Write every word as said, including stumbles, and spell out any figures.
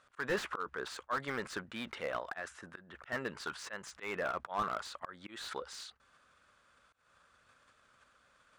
For this purpose, arguments of detail as to the dependence of sense data upon us are useless.